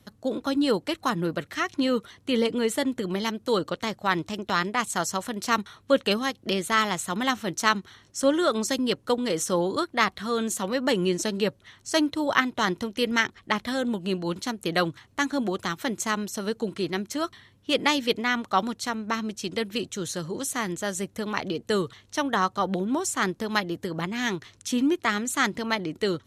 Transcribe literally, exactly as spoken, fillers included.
Cũng có nhiều kết quả nổi bật khác như tỷ lệ người dân từ mười lăm tuổi có tài khoản thanh toán đạt sáu mươi sáu phần trăm, vượt kế hoạch đề ra là sáu mươi lăm phần trăm, số lượng doanh nghiệp công nghệ số ước đạt hơn sáu mươi bảy nghìn doanh nghiệp, doanh thu an toàn thông tin mạng đạt hơn một nghìn bốn trăm tỷ đồng, tăng hơn bốn mươi tám phần trăm so với cùng kỳ năm trước. Hiện nay, Việt Nam có một trăm ba mươi chín đơn vị chủ sở hữu sàn giao dịch thương mại điện tử, trong đó có bốn mươi mốt sàn thương mại điện tử bán hàng, chín mươi tám sàn thương mại điện tử